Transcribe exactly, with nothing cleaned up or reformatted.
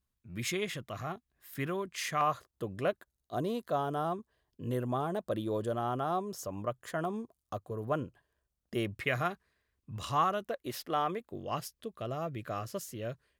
विशेषतः फिरोज़ शाह् तुग्लक् अनेकानां निर्माणपरियोजनानां संरक्षणम् अकुर्वन्, तेभ्यः भारत इस्लामिक् वास्तुकलाविकासस्य